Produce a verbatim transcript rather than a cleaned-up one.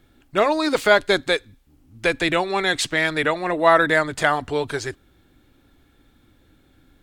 Not only the fact that that, that they don't want to expand, they don't want to water down the talent pool because it